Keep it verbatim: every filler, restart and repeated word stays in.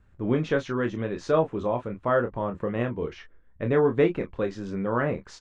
The Winchester Regiment itself was often fired upon from ambush, and there were vacant places in the ranks.